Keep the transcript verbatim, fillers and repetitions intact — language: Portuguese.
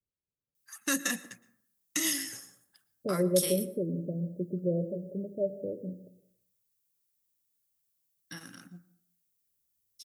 Eu já Ok. pensei, então, se quiser, pode começar a pergunta. Ah,